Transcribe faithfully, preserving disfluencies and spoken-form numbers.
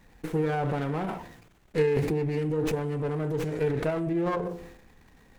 fui a Panamá, eh, estuve viviendo ocho años en Panamá, entonces el cambio